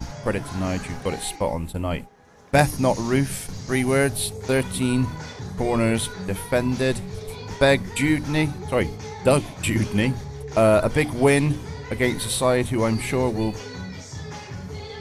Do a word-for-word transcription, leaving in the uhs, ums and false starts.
Credit to Nigel, you've got it spot on tonight. Beth, not roof. Three words. thirteen corners defended. Beg Dewdney. Sorry, Doug Dewdney. Uh, a big win against a side who I'm sure will